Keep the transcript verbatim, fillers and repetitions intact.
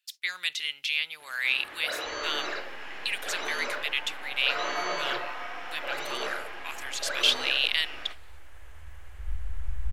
experimented in January with, um, you know, because I'm very committed to reading um, women of color authors especially, and